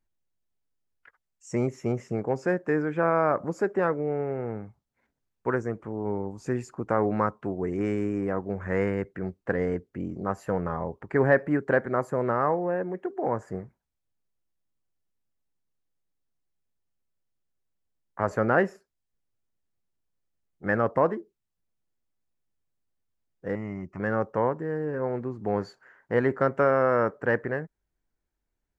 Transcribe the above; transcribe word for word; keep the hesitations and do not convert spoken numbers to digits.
Sim, sim, sim, com certeza. Eu já. Você tem algum. Por exemplo, você escuta o Matuê, algum rap, um trap nacional? Porque o rap e o trap nacional é muito bom, assim. Racionais? Menotode? Eita, Menotode é um dos bons. Ele canta trap, né?